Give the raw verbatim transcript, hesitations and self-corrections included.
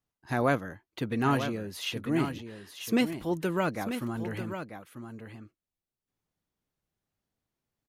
However, to Binaggio's However, chagrin, Binaggio's chagrin, Smith pulled the rug out, Smith from, under pulled him. The rug out from under him.